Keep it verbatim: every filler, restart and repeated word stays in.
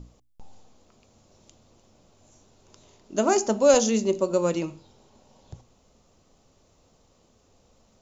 давай с тобой о жизни поговорим